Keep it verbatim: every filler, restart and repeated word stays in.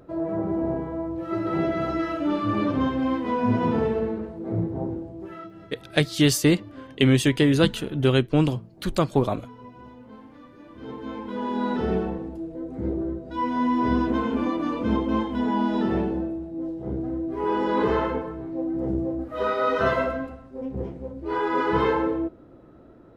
Acquiescer, et Monsieur Cahuzac de répondre « Tout un programme ».